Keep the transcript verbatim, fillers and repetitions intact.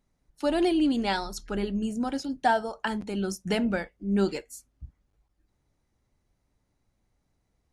fueron eliminados por el mismo resultado ante los Denver Nuggets.